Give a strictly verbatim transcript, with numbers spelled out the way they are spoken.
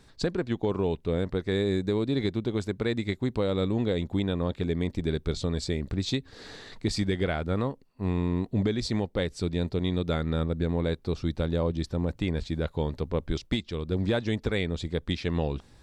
sempre più corrotto, eh, perché devo dire che tutte queste prediche qui poi alla lunga inquinano anche le menti delle persone semplici che si degradano. Mm, un bellissimo pezzo di Antonino Danna, l'abbiamo letto su Italia Oggi stamattina, ci dà conto proprio spicciolo, da un viaggio in treno si capisce molto.